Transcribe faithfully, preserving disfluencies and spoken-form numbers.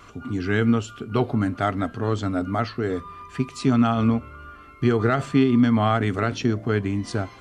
Tu književnost dokumentarna proza nadmašuje fikcionalnu, biografije i memoari vraćaju pojedinca